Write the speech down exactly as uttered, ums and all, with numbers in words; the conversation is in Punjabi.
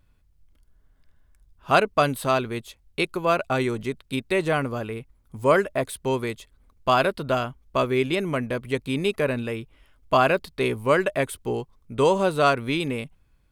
ਹਰ ਪੰਜ ਸਾਲ ਵਿੱਚ ਇੱਕ ਵਾਰ ਆਯੋਜਿਤ ਕੀਤੇ ਜਾਣ ਵਾਲੇ ਵਰਲਡ ਐਕਸਪੋ ਵਿੱਚ ਭਾਰਤ ਦਾ ਪਵੇਲੀਅਨ ਮੰਡਪ ਯਕੀਨੀ ਕਰਨ ਲਈ ਭਾਰਤ ਤੇ ਵਰਲਡ ਐਕਸਪੋ ਦੋ ਹਜ਼ਾਰ ਵੀਹ ਨੇ